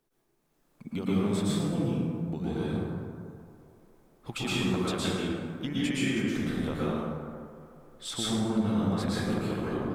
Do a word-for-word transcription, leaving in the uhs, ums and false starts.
여러분 소문이 뭐예요? 혹시 갑자기 일주일 뒤가 소문 하나만 생각해볼까요?